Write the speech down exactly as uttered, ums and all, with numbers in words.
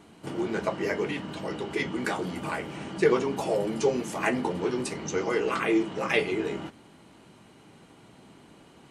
本啊，特別係嗰啲台獨基本教義派，即係嗰種抗中反共嗰種情緒可以拉拉起嚟。